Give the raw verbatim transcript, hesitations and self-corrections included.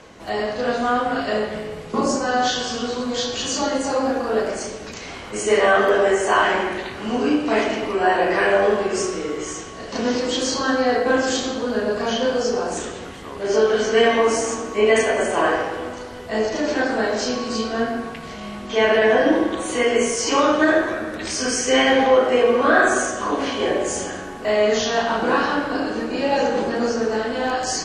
które mam poznać, zrozumieć przesłanie całej rekolekcji. Será uma mensagem muito particular a cada um de vocês. To będzie przesłanie bardzo szczególne dla każdego z was. Nosotros vemos en esta passagem w tym fragmencie widzimy, que Abraão seleciona su servo de más confianza. Że Abraham wybiera do pewnego zadania